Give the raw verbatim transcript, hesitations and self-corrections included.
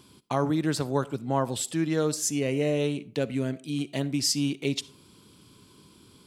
Our readers have worked with Marvel Studios, C A A, W M E, N B C, H